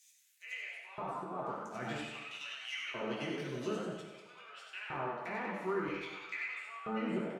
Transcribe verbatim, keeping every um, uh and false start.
I just told you to listen to our ad-free music.